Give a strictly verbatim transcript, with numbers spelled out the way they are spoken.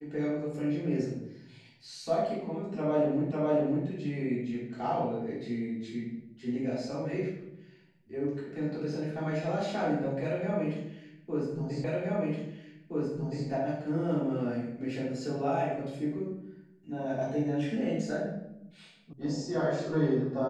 e pegar o microfone de mesa. Só que como eu trabalho muito, trabalho muito de, de call, eh, de, de, de ligação mesmo, eu pen- tô pensando em ficar mais relaxado. Então eu quero realmente, pô, eu Nossa, quero realmente, pô, nossa. deitar na cama, mexendo no celular, enquanto fico na- atendendo os clientes, sabe? Esse Astro aí, ele tá